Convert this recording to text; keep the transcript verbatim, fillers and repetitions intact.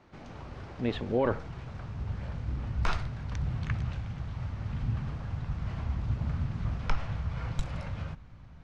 Need some water.